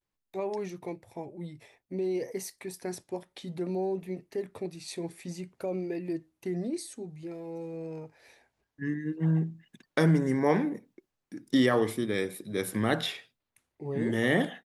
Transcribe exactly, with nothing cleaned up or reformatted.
Ah oui, je comprends, oui. Mais est-ce que c'est un sport qui demande une telle condition physique comme le tennis ou bien... Hmm, Un minimum, il y a aussi des, des matchs, Oui, mais